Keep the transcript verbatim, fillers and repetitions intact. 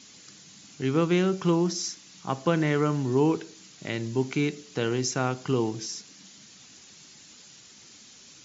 Rivervale Close, Upper Neram Road and Bukit Teresa Close.